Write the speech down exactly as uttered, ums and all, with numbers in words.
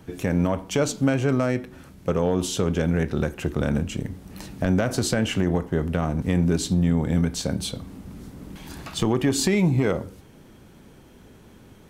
It can not just measure light, but also generate electrical energy. And that's essentially what we have done in this new image sensor. So what you're seeing here